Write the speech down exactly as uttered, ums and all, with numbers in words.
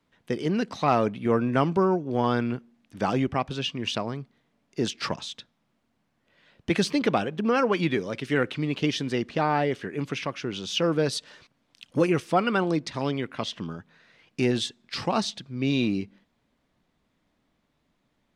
that in the cloud, your number one value proposition you're selling is trust. Because think about it, no matter what you do, like if you're a communications A P I, if your infrastructure is a service, what you're fundamentally telling your customer is trust me